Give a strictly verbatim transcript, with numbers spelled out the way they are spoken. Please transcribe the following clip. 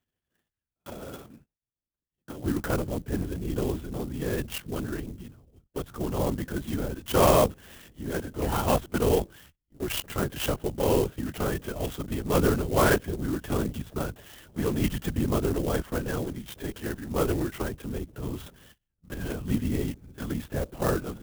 Um, you know, we were kind of on pins and needles and on the edge, wondering, you know, what's going on, because you had a job, you had to go to the hospital, you were trying to shuffle both, you were trying to also be a mother and a wife, and we were telling you it's not, we don't need you to be a mother and a wife right now, we need you to take care of your mother. We're trying to make those, uh, alleviate at least that part of